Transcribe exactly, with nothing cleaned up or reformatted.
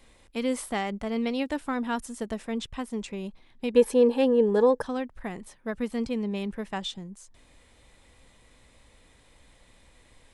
It is said that in many of the farmhouses of the French peasantry may be seen hanging little colored prints representing the main professions.